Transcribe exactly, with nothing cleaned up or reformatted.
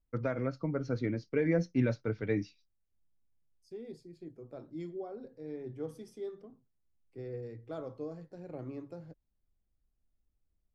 Dar las conversaciones previas y las preferencias. Sí, sí, sí, total. Igual, eh, yo sí siento que, claro, todas estas herramientas